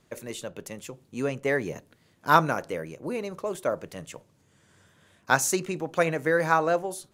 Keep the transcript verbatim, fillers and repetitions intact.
Definition of potential. You ain't there yet. I'm not there yet. We ain't even close to our potential. I see people playing at very high levels.